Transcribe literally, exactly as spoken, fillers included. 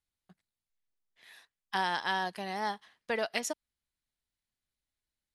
a, a Canadá. Pero eso